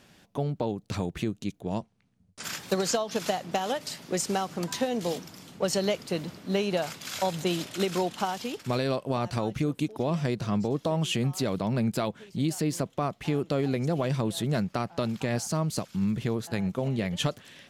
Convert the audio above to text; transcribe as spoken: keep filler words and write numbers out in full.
公佈投票結果。The result of that ballot was Malcolm Turnbull was elected leader of the Liberal Party。麥理諾話投票結果係譚寶當選自由黨領袖，以四十八票對另一位候選人達頓嘅三十五票成功贏出。